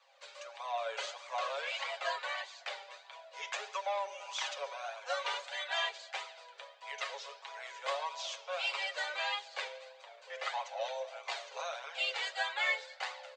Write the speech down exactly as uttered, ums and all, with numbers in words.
to my surprise, he did the mash. He did the monster mash. The monster mash. It was a graveyard smash. He did the mash. It caught on in a flash. He did the mash.